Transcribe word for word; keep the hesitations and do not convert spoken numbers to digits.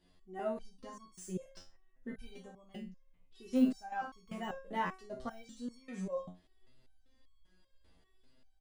No, he doesn't see it, repeated the woman. He thinks I ought to get up and act in the place as usual.